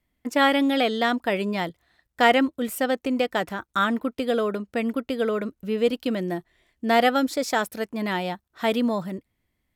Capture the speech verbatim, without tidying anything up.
അനാചാരങ്ങളെല്ലാം കഴിഞ്ഞാൽ കരം ഉത്സവത്തിന്റെ കഥ ആൺകുട്ടികളോടും പെൺകുട്ടികളോടും വിവരിക്കുമെന്ന് നരവംശശാസ്ത്രജ്ഞനായ ഹരി മോഹൻ